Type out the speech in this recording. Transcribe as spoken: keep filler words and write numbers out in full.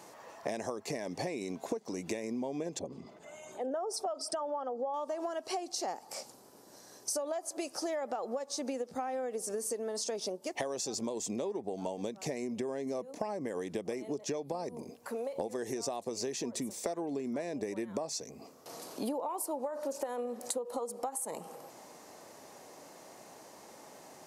And her campaign quickly gained momentum. And those folks don't want a wall, they want a paycheck. So let's be clear about what should be the priorities of this administration. Get Harris's most notable moment came during a primary debate with Joe Biden over his opposition to federally mandated busing. You also worked with them to oppose busing.